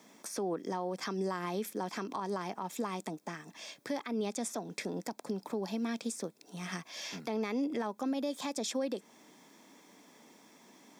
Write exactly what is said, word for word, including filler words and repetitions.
สูตรเราทำไลฟ์เราทำออนไลน์ออฟไลน์ต่างๆเพื่ออันนี้จะส่งถึงกับคุณครูให้มากที่สุดเนี่ยค่ะดังนั้นเราก็ไม่ได้แค่จะช่วยเด็ก